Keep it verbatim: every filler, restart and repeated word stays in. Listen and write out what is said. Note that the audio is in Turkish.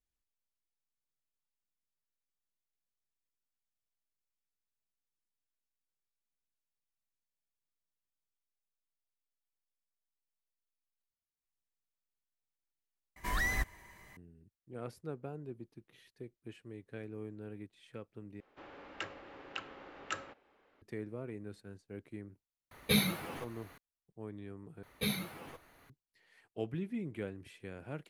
Hmm. Ya aslında ben de bir tık işte tek başıma hikayeli oyunlara geçiş yaptım diye. Tale var ya, Innocence Requiem. Onu oynuyorum. Oblivion gelmiş ya. Herkes